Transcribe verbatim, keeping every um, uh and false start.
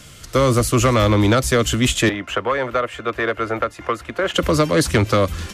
To zasłużona nominacja oczywiście i przebojem wdarł się do tej reprezentacji Polski. To jeszcze poza boiskiem to